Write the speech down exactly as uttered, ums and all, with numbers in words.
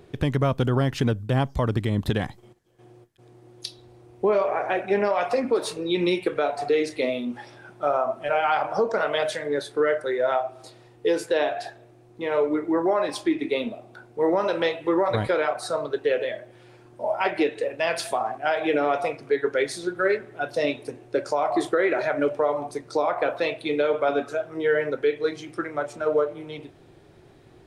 you think about the direction of that part of the game today? Well, I, you know, I think what's unique about today's game, um, and I, I'm hoping I'm answering this correctly, uh, is that, you know, we, we're wanting to speed the game up. We're wanting to make, we're wanting right. to cut out some of the dead air. Well, I get that, and that's fine. I, you know, I think the bigger bases are great. I think the, the clock is great. I have no problem with the clock. I think, you know, by the time you're in the big leagues, you pretty much know what you need to